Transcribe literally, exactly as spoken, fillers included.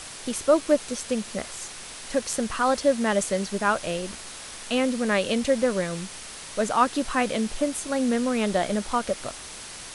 He spoke with distinctness, took some palliative medicines without aid, and when I entered the room, was occupied in penciling memoranda in a pocketbook.